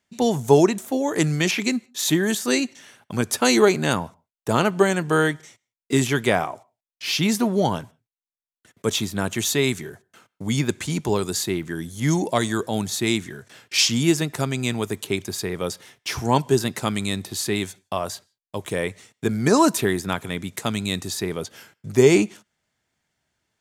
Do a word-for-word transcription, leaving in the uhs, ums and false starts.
people voted for in Michigan? Seriously? I'm going to tell you right now, Donna Brandenburg is your gal. She's the one, but she's not your savior. We, the people, are the savior. You are your own savior. She isn't coming in with a cape to save us. Trump isn't coming in to save us, okay? The military is not going to be coming in to save us. They